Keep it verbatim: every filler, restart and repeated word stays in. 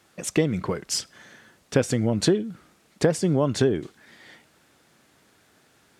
It's Gaming Quotes. Testing one, two. Testing one, two.